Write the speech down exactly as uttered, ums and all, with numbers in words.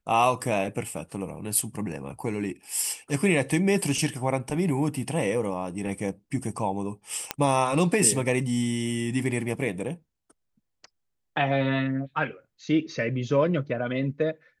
Ah, ok, perfetto, allora nessun problema, è quello lì. E quindi hai detto in metro circa quaranta minuti, tre euro, ah, direi che è più che comodo. Ma non pensi Sì. magari di, di venirmi a prendere? Eh, allora, sì, se hai bisogno, chiaramente.